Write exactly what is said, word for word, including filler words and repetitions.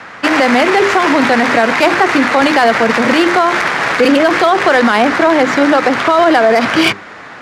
De Mendelssohn junto a nuestra Orquesta Sinfónica de Puerto Rico, dirigidos todos por el maestro Jesús López Cobos. La verdad es que